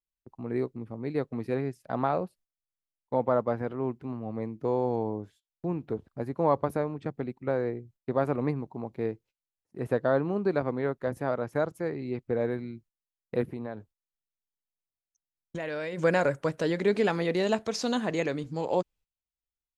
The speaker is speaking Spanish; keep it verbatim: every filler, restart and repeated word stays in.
como le digo, con mi familia, con mis seres amados, como para pasar los últimos momentos juntos. Así como va a pasar en muchas películas de que pasa lo mismo, como que eh, se acaba el mundo y la familia lo que hace es abrazarse y esperar el, el final. Claro, es buena respuesta. Yo creo que la mayoría de las personas haría lo mismo. O